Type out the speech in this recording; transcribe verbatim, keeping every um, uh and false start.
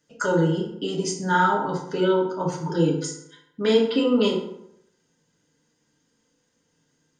Technically, it is now a field of grapes, making it